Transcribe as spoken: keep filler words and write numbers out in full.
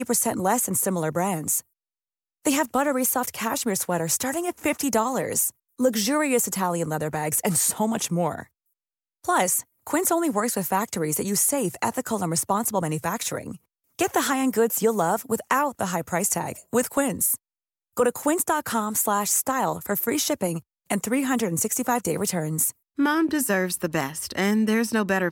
percent less than similar brands. They have buttery soft cashmere sweaters starting at fifty dollars, luxurious Italian leather bags, and so much more. Plus, Quince only works with factories that use safe, ethical, and responsible manufacturing. Get the high-end goods you'll love without the high price tag with Quince. Go to quince.com slash style for free shipping and three sixty-five day returns. Mom deserves the best, and there's no better